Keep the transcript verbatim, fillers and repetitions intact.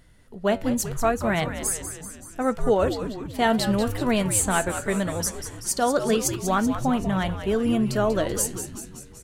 Weapons programs. A report found North Korean cyber criminals stole at least one point nine billion dollars